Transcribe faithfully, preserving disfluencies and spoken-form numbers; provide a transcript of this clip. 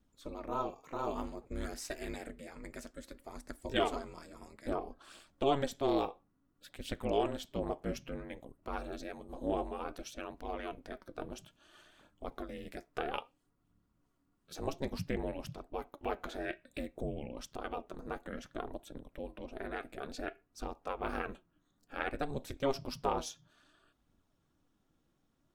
sulla on rau- rauha, mutta myös se energia, minkä sä pystyt vaan sitten fokusoimaan Joo. johonkin. Joo. Toimistolla se kyllä onnistuu, mä pystyn niin kuin pääsemään siihen, mutta mä huomaan, että jos siellä on paljon tiedätkö, tämmöistä vaikka liikettä ja semmoista niin kuin stimulusta, että vaikka, vaikka se ei kuuluisi tai välttämättä näkyisikään, mutta se niin kuin tuntuu se energia, niin se saattaa vähän häiritä, mutta sitten joskus taas